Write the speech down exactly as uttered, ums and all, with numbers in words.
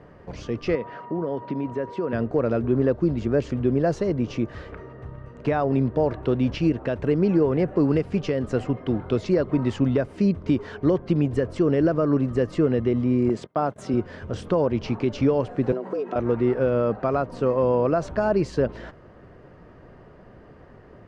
C'è un'ottimizzazione ancora dal duemilaquindici verso il duemilasedici che ha un importo di circa tre milioni e poi un'efficienza su tutto, sia quindi sugli affitti, l'ottimizzazione e la valorizzazione degli spazi storici che ci ospitano. Qui parlo di eh, Palazzo Lascaris.